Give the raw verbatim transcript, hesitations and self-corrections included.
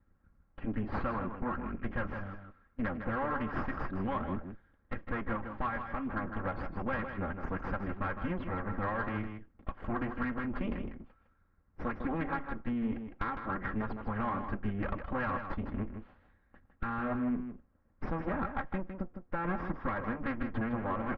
can be so important because, you know, they're already six and one. If they go five hundred the rest of the way for the next like seventy-five games or whatever, they're already a forty-three win team. So like you only have to be average from this point on to be a playoff team. Um, so yeah, I think that that is surprising. They've been doing a lot of it